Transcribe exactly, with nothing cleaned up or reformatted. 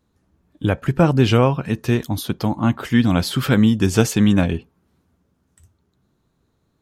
La plupart des genres étaient en ce temps inclus dans la sous-famille des Aseminae.